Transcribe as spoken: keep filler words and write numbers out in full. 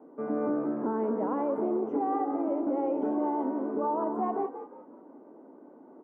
Kind eyes in trepidation, whatever.